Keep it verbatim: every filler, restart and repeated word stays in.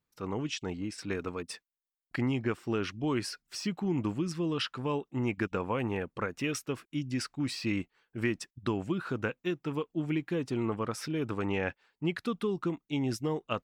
безостановочно ей следовать. Книга Flash Boys в секунду вызвала шквал негодования, протестов и дискуссий, ведь до выхода этого увлекательного расследования никто толком и не знал о